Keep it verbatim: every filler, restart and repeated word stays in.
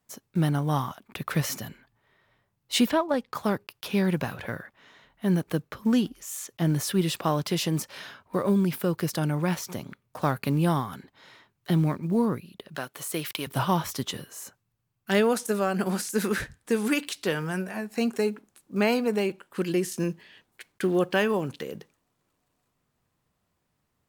meant a lot to Kristen. She felt like Clark cared about her, and that the police and the Swedish politicians were only focused on arresting Clark and Jan, and weren't worried about the safety of the hostages. I was the one who was the, the victim, and I think they maybe they could listen to what I wanted.